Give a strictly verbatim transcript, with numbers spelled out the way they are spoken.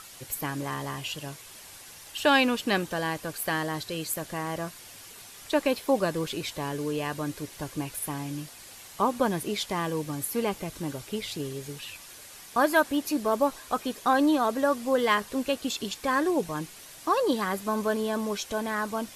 több számlálásra. Sajnos nem találtak szállást éjszakára, csak egy fogadós istállójában tudtak megszállni. Abban az istállóban született meg a kis Jézus. Az a pici baba, akit annyi ablakból láttunk egy kis istállóban? Annyi házban van ilyen mostanában,